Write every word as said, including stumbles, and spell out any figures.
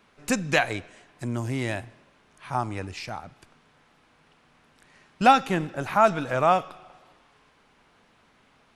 تدعي أنه هي حامية للشعب. لكن الحال بالعراق